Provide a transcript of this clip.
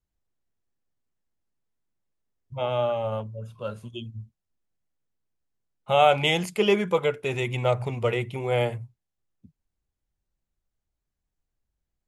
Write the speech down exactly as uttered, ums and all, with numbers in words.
हाँ बस बस ये। हाँ नेल्स के लिए भी पकड़ते थे कि नाखून बड़े क्यों हैं।